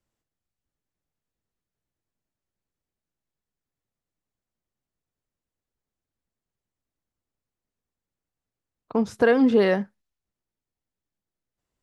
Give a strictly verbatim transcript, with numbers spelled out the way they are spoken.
Constranger.